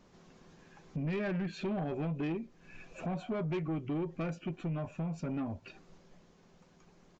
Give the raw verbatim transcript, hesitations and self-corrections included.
Né à Luçon en Vendée, François Bégaudeau passe toute son enfance à Nantes.